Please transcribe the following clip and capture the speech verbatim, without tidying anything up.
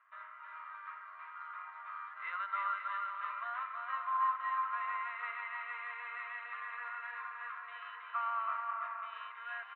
Illinois in the Monday morning rain. Fifteen cars, fifteen less